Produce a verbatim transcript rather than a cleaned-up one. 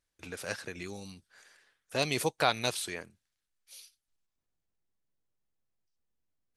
اللي في اخر اليوم، فاهم، يفك عن نفسه يعني.